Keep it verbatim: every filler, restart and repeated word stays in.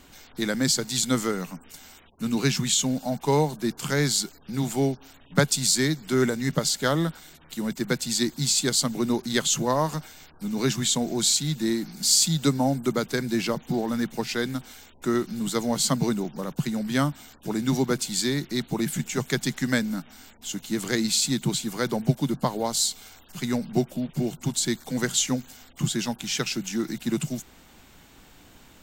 et la messe à dix-neuf heures. Nous nous réjouissons encore des treize nouveaux baptisés de la nuit pascale qui ont été baptisés ici à Saint-Bruno hier soir. Nous nous réjouissons aussi des six demandes de baptême déjà pour l'année prochaine que nous avons à Saint-Bruno. Voilà, prions bien pour les nouveaux baptisés et pour les futurs catéchumènes. Ce qui est vrai ici est aussi vrai dans beaucoup de paroisses. Prions beaucoup pour toutes ces conversions, tous ces gens qui cherchent Dieu et qui le trouvent.